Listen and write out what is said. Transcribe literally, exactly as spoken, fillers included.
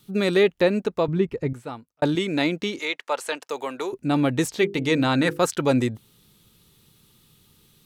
ಮೇಲೆ tenth public exam ಅಲ್ಲಿ ninety eight percent ತಗೊಂಡು ನಮ್ಮ ಡಿಸ್ಟ್ರಿಕ್ಟಿಗೆ ನಾನೇ ಫಸ್ಟ್ ಬಂದಿದ್ದು.